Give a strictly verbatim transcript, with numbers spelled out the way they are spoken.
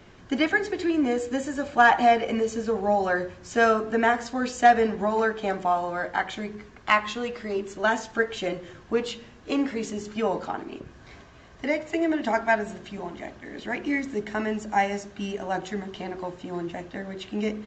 The difference between this, this is a flathead and this is a roller. So the Max Force seven roller cam follower actually, actually creates less friction, which increases fuel economy. The next thing I'm going to talk about is the fuel injectors. Right here is the Cummins I S B electromechanical fuel injector, which you can get